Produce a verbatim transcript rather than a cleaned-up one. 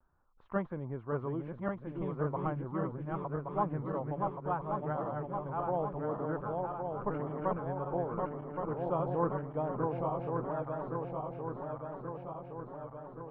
strengthening his resolution. He was there behind the room, and now there flung himself almost flat on the ground, crawled toward the river, pushing in front of him the board, which saw northern gun, northern shot, northern shot, northern shot, northern shot, northern shot, northern shot.